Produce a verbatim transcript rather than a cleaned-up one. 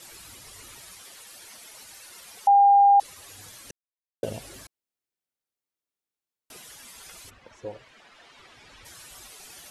そう。